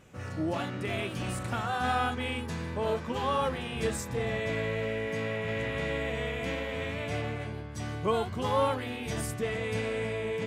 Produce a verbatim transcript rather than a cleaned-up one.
One day he's coming, oh glorious day, oh glorious day.